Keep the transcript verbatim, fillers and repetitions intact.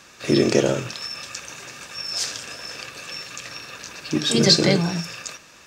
He didn't get on. Keeps He's a big one.